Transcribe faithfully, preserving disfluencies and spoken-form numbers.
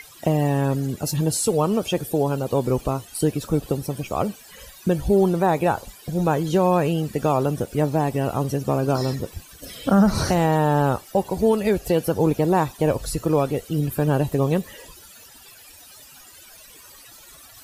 eh, alltså hennes son försöker få henne att åberopa psykisk sjukdom som försvar. Men hon vägrar. Hon bara, jag är inte galen typ. Jag vägrar anses vara galen typ. Uh. Eh, och hon utreds av olika läkare och psykologer inför den här rättegången.